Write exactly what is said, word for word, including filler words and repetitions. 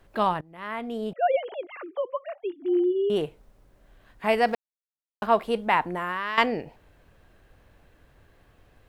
ก่อนหน้านี้ก็ยังเห็นทำตัวปกติดีใครจะเป็นเขาคิดแบบนั้น